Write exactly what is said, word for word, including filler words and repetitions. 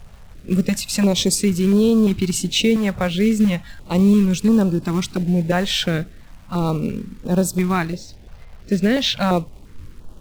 вот эти все наши соединения, пересечения по жизни, они нужны нам для того, чтобы мы дальше эм, развивались. Ты знаешь, э,